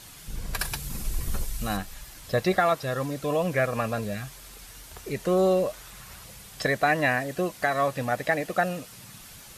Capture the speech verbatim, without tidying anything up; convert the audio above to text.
Nah, jadi kalau jarum itu longgar teman-teman ya, itu ceritanya itu kalau dimatikan itu kan